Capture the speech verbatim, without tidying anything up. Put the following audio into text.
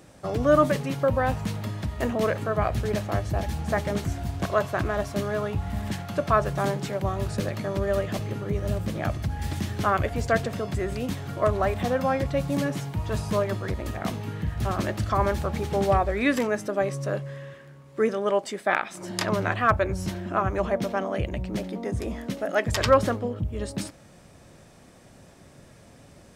A little bit deeper breath and hold it for about three to five sec seconds. That lets that medicine really deposit down into your lungs so that it can really help you breathe and open you up. Um, if you start to feel dizzy or lightheaded while you're taking this, just slow your breathing down. Um, it's common for people while they're using this device to breathe a little too fast, and when that happens, um, you'll hyperventilate and it can make you dizzy. But like I said, real simple, you just